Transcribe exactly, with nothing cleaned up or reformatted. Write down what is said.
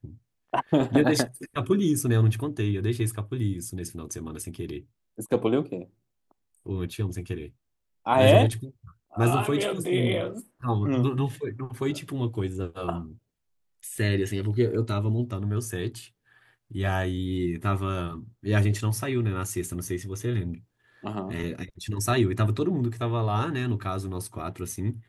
E eu deixei escapulir isso, né? Eu não te contei. Eu deixei escapulir isso nesse final de semana sem querer. Escapuliu o quê? Ou eu te amo sem querer. Ah, Mas eu vou é? te contar. Mas não Ai, foi tipo meu assim. Deus. Calma, Hum. não, não foi, não foi tipo uma coisa um, séria, assim. É porque eu tava montando meu set. E aí tava. E a gente não saiu, né, na sexta. Não sei se você lembra. Aham. É, a gente não saiu. E tava todo mundo que tava lá, né? No caso, nós quatro, assim.